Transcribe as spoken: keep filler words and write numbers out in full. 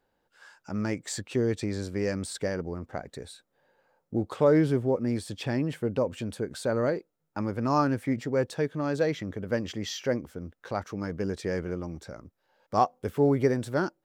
and make securities as V Ms scalable in practice. We'll close with what needs to change for adoption to accelerate, and with an eye on a future where tokenization could eventually strengthen collateral mobility over the long term. But before we get into that,